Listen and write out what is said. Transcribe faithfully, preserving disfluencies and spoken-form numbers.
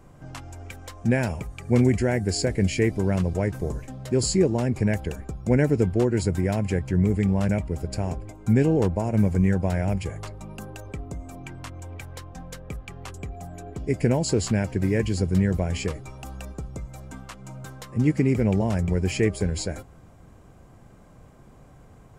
Now, when we drag the second shape around the whiteboard, you'll see a line connector, whenever the borders of the object you're moving line up with the top, middle or bottom of a nearby object. It can also snap to the edges of the nearby shape. And you can even align where the shapes intersect.